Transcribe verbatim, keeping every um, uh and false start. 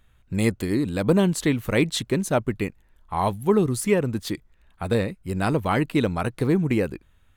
நேத்து Lebanon style fried chicken சாப்பிட்டேன், அவ்ளோ ருசியா இருந்துச்சு, அத என்னால வாழ்க்கைல மறக்கவே முடியாது.